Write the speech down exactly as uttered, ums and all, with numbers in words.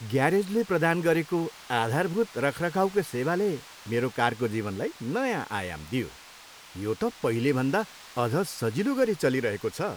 ग्यारेजले प्रदान गरेको आधारभूत रखरखाउको सेवाले मेरो कारको जीवनलाई नयाँ आयाम दियो, यो त पहिलेभन्दा अझ सजिलो गरी चलिरहेको छ।